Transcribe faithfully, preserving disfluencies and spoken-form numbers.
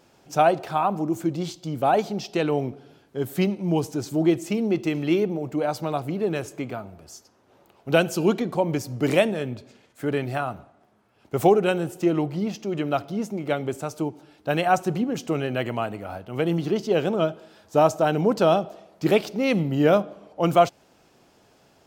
Zeit kam, wo du für dich die Weichenstellung finden musstest. Wo geht's hin mit dem Leben? Und du erstmal nach Wiedenest gegangen bist. Und dann zurückgekommen bist, brennend für den Herrn. Bevor du dann ins Theologiestudium nach Gießen gegangen bist, hast du deine erste Bibelstunde in der Gemeinde gehalten. Und wenn ich mich richtig erinnere, saß deine Mutter direkt neben mir und war